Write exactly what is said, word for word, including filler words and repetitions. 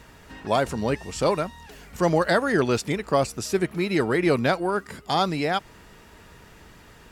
Live from Lake Wissota, from wherever you're listening across the Civic Media Radio Network, on the app,